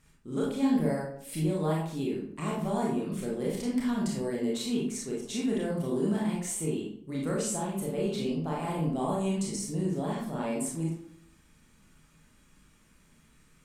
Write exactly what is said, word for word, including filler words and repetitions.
Look younger, feel like you. Add volume for lift and contour in the cheeks with Juvederm Voluma X C. Reverse signs of aging by adding volume to smooth laugh lines with